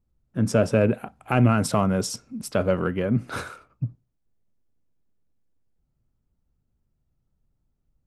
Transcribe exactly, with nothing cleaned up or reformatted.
And so I said, I'm not installing this stuff ever again.